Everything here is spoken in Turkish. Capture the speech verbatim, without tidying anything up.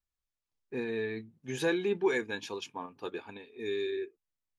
Eee, güzelliği bu evden çalışmanın tabii. Hani, eee